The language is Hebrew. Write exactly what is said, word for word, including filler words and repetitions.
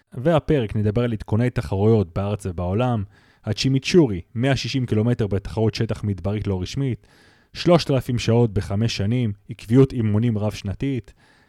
והפרק נדבר על עדכוני תחרויות בארץ ובעולם, הצ'ימיצ'ורי, מאה ושישים קילומטר בתחרות שטח מדברית לא רשמית, שלושת אלפים שעות בחמש שנים, עקביות אימונים רב שנתית,